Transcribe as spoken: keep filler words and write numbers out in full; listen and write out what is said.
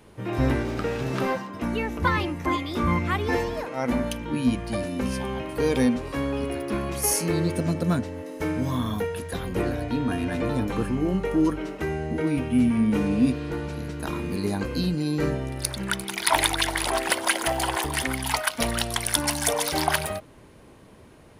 You're fine, Queenie. How do you feel? Widih, sangat keren. Kita taruh sini, teman-teman. Wow, kita ambil lagi mainannya yang berlumpur. Widih, kita ambil yang ini.